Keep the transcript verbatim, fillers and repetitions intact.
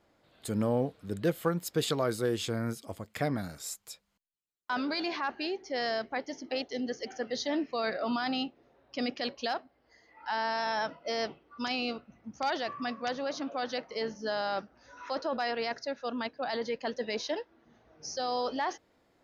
to know the different specializations of a chemist. I'm really happy to participate in this exhibition for Omani Chemical Club. Uh, uh, my project, my graduation project is a photobioreactor for microalgae cultivation. So last